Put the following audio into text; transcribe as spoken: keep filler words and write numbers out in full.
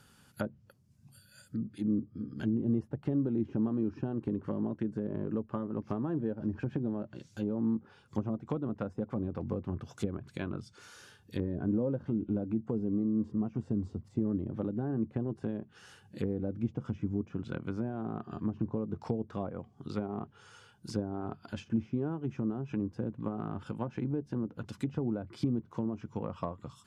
אני, אני אסתכן בלהישמע מיושן, כי אני כבר אמרתי את זה לא פעם ולא פעמיים, ואני חושב שגם היום, כמו שאמרתי קודם, התעשייה כבר נהיית הרבה יותר מתוחכמת, כן? אז אה, אני לא הולך להגיד פה איזה מין משהו סנסציוני, אבל עדיין אני כן רוצה אה, להדגיש את החשיבות של זה, וזה מה שאני קורא the core trio, זה ה... זה השלישייה הראשונה שנמצאת בחברה, שהיא בעצם, התפקיד שלה הוא להקים את כל מה שקורה אחר כך.